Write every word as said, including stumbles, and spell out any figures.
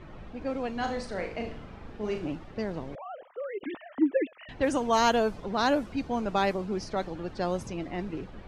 We go to another story, and believe me, there's a there's a lot of a lot of people in the Bible who struggled with jealousy and envy.